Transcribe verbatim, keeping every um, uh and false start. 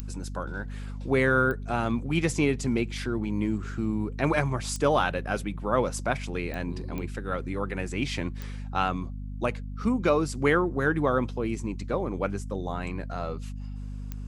business partner, where um, we just needed to make sure we knew who, and, and we're still at it as we grow, especially, and and we figure out the organization, um, like who goes where, where do our employees need to go, and what is the line of